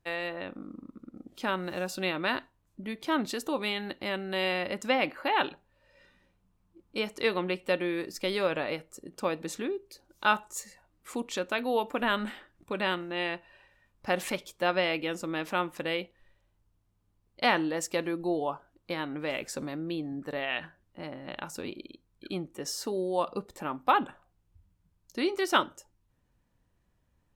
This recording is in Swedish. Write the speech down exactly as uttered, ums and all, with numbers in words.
eh, kan resonera med. Du kanske står vid en, en, ett vägskäl. Ett ögonblick där du ska göra ett, ta ett beslut. Att fortsätta gå på den, på den eh, perfekta vägen som är framför dig. Eller ska du gå en väg som är mindre, eh, alltså inte så upptrampad. Det är intressant.